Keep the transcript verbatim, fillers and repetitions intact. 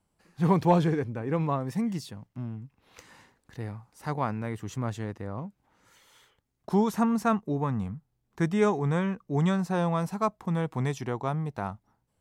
저건 도와줘야 된다 이런 마음이 생기죠. 음. 그래요. 사고 안 나게 조심하셔야 돼요. 구삼삼오 번님, 드디어 오늘 오 년 사용한 사과폰을 보내주려고 합니다.